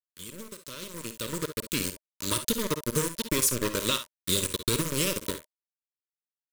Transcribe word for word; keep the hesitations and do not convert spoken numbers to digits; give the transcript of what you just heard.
என்னோட தாய்மொழி தமிழை பத்தி மற்றவங்க புகழ்ந்து பேசும்போதெல்லாம் எனக்கு பெருமையா இருக்கும்.